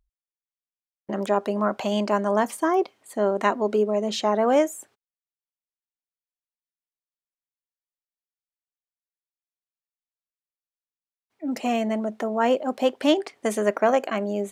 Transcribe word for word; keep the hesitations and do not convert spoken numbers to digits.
I'm dropping more paint on the left side, so that will be where the shadow is. Okay, and then with the white opaque paint, this is acrylic, I'm using